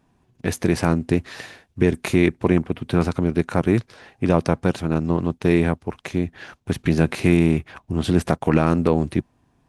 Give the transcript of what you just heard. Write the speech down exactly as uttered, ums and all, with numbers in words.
estresante ver que, por ejemplo, tú te vas a cambiar de carril y la otra persona no, no te deja porque pues piensa que uno se le está colando, un tipo